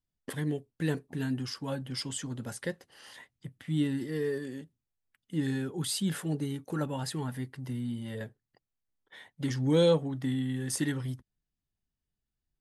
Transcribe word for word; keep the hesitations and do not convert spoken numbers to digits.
Vraiment plein, plein de choix de chaussures de basket. Et puis euh, euh, aussi, ils font des collaborations avec des, euh, des joueurs ou des célébrités